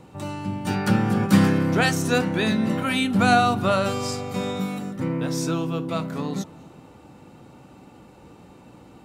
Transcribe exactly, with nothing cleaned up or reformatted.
Dressed up in green velvet, their silver buckles